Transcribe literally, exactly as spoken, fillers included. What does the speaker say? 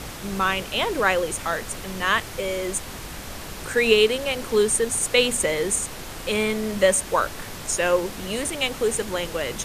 mine and Riley's hearts, and that is creating inclusive spaces in this work. So using inclusive language